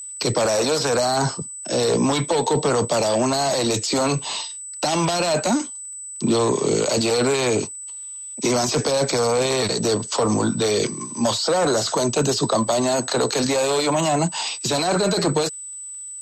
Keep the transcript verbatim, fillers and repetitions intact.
que para ellos será eh, muy poco, pero para una elección tan barata, yo eh, ayer eh, Iván Cepeda quedó de, de, formul, de mostrar las cuentas de su campaña, creo que el día de hoy o mañana, y se van a dar cuenta que puede